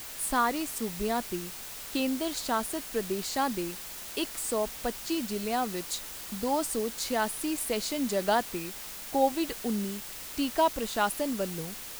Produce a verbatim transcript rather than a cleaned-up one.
ਸਾਰੇ ਸੂਬਿਆਂ ਤੇ ਕੇਂਦਰ ਸ਼ਾਸਤ ਪ੍ਰਦੇਸ਼ਾਂ ਦੇ ਇੱਕ ਸੌ ਪੱਚੀ ਜ਼ਿਲ੍ਹਿਆਂ ਵਿੱਚ ਦੋ ਸੌ ਛਿਆਸੀ ਸੈਸ਼ਨ ਜਗ੍ਹਾ ਤੇ ਕੋਵਿਡ ਉੱਨੀ ਟੀਕਾ ਪ੍ਰਸ਼ਾਸਨ ਵੱਲੋਂ